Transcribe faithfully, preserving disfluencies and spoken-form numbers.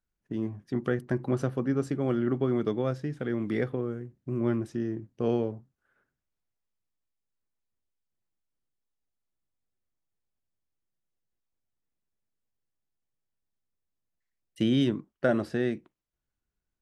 Sí, siempre están como esas fotitos así como el grupo que me tocó así, sale un viejo, eh, un buen así, todo. Sí, ta, no sé,